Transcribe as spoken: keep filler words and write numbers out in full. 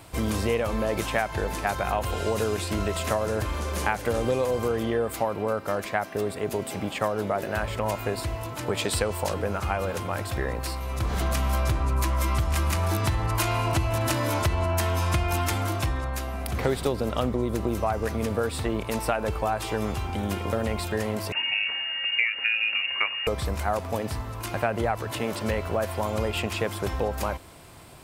The Zeta Omega chapter of Kappa Alpha Order received its charter. After a little over a year of hard work, our chapter was able to be chartered by the national office, which has so far been the highlight of my experience. Coastal is an unbelievably vibrant university. Inside the classroom, the learning experience, books and PowerPoints. I've had the opportunity to make lifelong relationships with both my